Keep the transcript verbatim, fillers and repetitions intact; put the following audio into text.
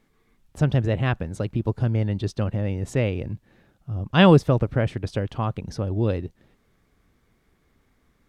sometimes that happens. Like people come in and just don't have anything to say. And um, I always felt the pressure to start talking, so I would.